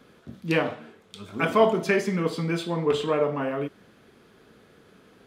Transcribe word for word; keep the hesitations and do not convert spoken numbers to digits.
Yeah, I thought the tasting notes in this one was right up my alley.